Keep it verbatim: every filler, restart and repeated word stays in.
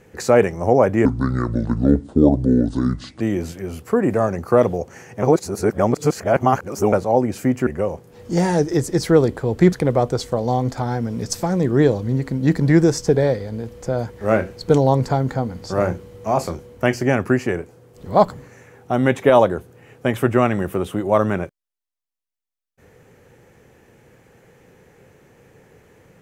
exciting. The whole idea of being able to go portable with H D is, is pretty darn incredible. And it has all these features to go. Yeah, it's, it's really cool. People have been about this for a long time, and it's finally real. I mean, you can, you can do this today, and it, uh, right. it's been a long time coming. So. Right. Awesome. Thanks again. Appreciate it. You're welcome. I'm Mitch Gallagher. Thanks for joining me for the Sweetwater Minute.